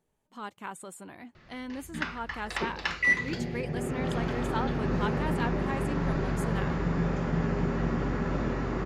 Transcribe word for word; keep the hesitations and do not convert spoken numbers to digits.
podcast listener, and this is a podcast ad. Reach great listeners like yourself with podcast advertising from Libsyn Ad.